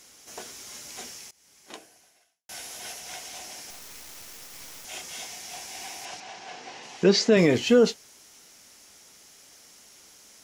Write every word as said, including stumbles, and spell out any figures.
This thing is just